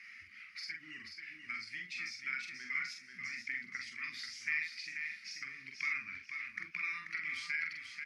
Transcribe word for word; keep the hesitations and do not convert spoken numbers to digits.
Seguro. Das vinte cidades com melhor desempenho educacional, sete são do Paraná. Então, o Paraná no caminho certo.